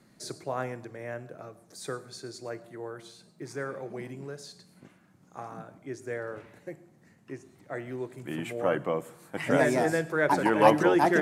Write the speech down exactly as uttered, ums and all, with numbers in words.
supply and demand of services like yours? Is there a waiting list? Uh, is there, is, are you looking for more? You should probably both. And then, and then perhaps, I, I'm really I curious